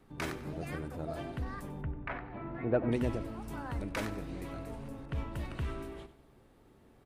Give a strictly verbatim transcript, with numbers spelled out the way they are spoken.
Bentar menitnya jam. Bentar menit.